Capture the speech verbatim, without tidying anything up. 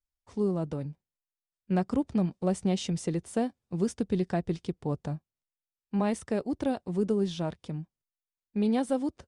Клую ладонь. На крупном лоснящемся лице выступили капельки пота. Майское утро выдалось жарким. Меня зовут